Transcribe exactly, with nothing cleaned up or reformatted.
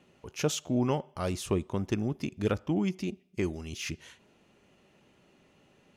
Ciascuno ha i suoi contenuti gratuiti e unici.